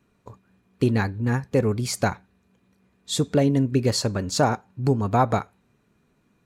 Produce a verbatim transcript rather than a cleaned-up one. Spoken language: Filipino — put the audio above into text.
tinag na terorista. Supply ng bigas sa bansa bumababa.